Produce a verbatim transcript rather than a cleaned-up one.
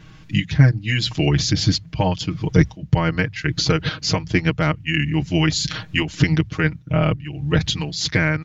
you can use voice. This is part of what they call biometrics. So something about you, your voice, your fingerprint, uh, your retinal scan,